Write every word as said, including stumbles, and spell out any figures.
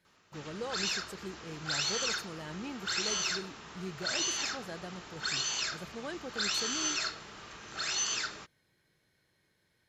גורלו, מי שצריך לעבוד על עצמו, להאמין וכולי, בשביל להיגאל בסופו, זה האדם הפרטי. אז אנחנו רואים פה את הניצנים